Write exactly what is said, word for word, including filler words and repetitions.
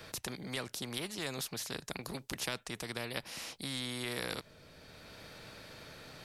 какие-то мелкие медиа, ну, в смысле, там, группы, чаты и так далее. И